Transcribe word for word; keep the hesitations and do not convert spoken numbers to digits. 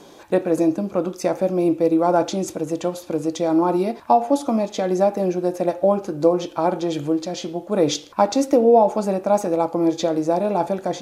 Reprezentând producția fermei în perioada cincisprezece optsprezece ianuarie, au fost comercializate în județele Olt, Dolj, Argeș, Vâlcea și București. Aceste ouă au fost retrase de la comercializare, la fel ca și